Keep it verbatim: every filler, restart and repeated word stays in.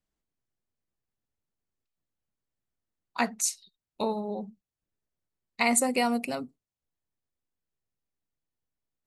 अच्छा। ओ, ऐसा क्या मतलब?